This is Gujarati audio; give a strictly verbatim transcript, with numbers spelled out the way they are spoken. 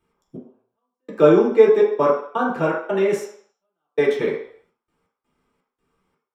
કહ્યું કે તે વર્તમાન ખરડાને છે.